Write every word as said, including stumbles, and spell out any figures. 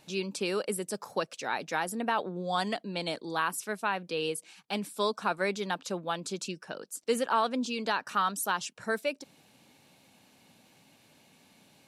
June two is it's a quick dry. Dries in about one minute, lasts for five days, and full coverage in up to one to two coats. Visit olive and june dot com slash perfect.